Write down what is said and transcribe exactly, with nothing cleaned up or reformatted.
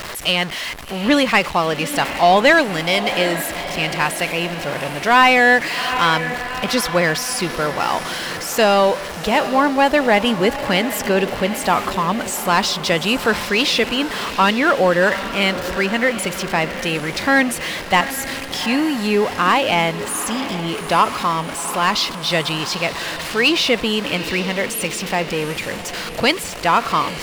and really high quality stuff. All their linen is fantastic. I even throw it in the dryer. Um, it just wears super well. So get warm weather ready with Quince. Go to quince.com slash judgy for free shipping on your order and three hundred sixty-five day returns. That's Q-U-I-N-C-E dot com slash judgy to get free shipping and three hundred sixty-five day returns. Quince dot com